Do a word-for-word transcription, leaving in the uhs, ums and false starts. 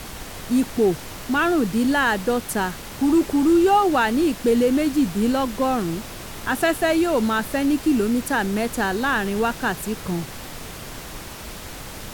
Ipò márùndínláàdọ́ta Kurukuru yóò wà ní ìpele méjìdínlọ́gọ́rùn-ún. Afẹ́fẹ́ yóò máa fẹ́ ní kìlómítà mẹ́ta láàárín wákàtí kan.